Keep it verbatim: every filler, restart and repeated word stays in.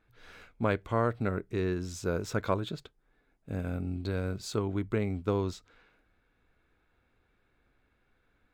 My partner is a psychologist, and uh, so we bring those